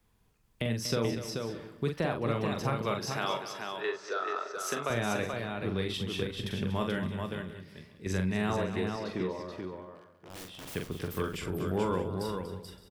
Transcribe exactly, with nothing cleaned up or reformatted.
And so, and so with that, what I want to talk about is how this uh, symbiotic relationship between the mother and the mother is analogous to our relationship with the virtual world.